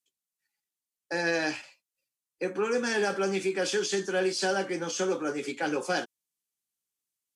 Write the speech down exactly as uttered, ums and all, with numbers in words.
Eh, el problema de la planificación centralizada es que no solo planificás la oferta,